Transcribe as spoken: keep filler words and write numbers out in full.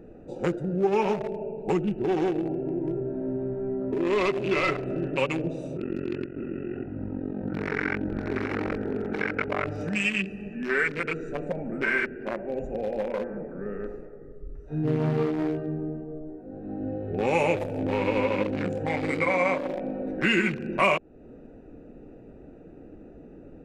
à toi, Polydore, que viens-tu m'annoncer? Suis fier de s'assembler par vos ordres. Enfin, il semble là qu'il a